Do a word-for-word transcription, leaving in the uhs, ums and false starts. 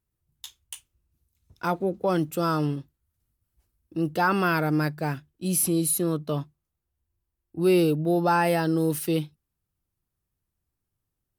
akwụkwọ nchụanwụ nke a maara maka isi isi ụtọ wee gbụbaa ya n'ofe.